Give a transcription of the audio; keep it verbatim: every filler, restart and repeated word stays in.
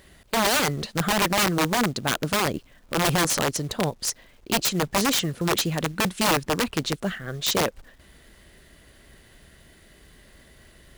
In the end, the hundred men were warned about the valley, on the hillsides and tops, each in a position from which he had a good view of the wreckage of the Han ship.